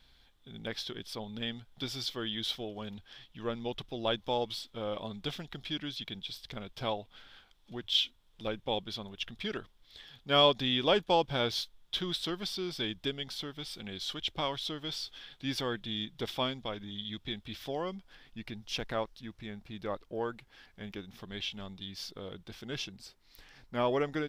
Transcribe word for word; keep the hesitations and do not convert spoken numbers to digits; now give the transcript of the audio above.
next to its own name. This is very useful when you run multiple light bulbs uh, on different computers. You can just kind of tell which light bulb is on which computer. Now the light bulb has two services, a dimming service and a switch power service. These are de defined by the U P N P forum. You can check out U P N P dot org and get information on these uh, definitions. Now what I'm going